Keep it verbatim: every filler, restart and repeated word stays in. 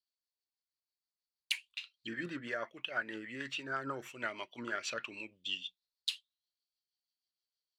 bibiri byakutaano ebyekinaana ofuna amakumi asatu mu bbiri.